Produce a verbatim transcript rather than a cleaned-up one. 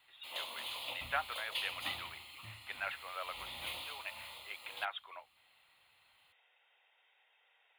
Intanto noi abbiamo dei doveri che nascono dalla Costituzione e che nascono